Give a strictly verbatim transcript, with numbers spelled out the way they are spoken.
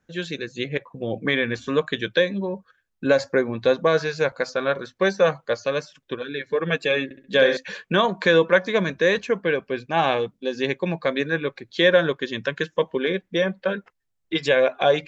ellos y les dije como, miren, esto es lo que yo tengo, las preguntas bases, acá están las respuestas, acá está la estructura del informe, ya, ya es, no, quedó prácticamente hecho, pero pues nada, les dije como cambien lo que quieran, lo que sientan que es para pulir, bien, tal, y ya ahí